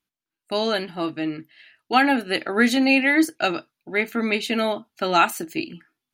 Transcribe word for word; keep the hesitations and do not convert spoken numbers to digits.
Vollenhoven, one of the originators of Reformational philosophy.